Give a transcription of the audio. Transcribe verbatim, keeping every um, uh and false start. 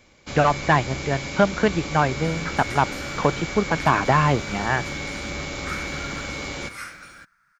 ยอมจ่ายเงินเดือนเพิ่มขึ้นอีกหน่อยนึงสำหรับคนที่พูดภาษาได้อย่างเงี้ย